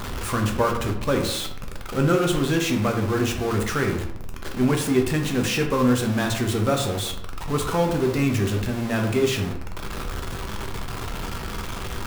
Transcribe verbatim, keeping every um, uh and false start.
French bark took place. A notice was issued by the British Board of Trade, in which the attention of ship owners and masters of vessels was called to the dangers attending navigation.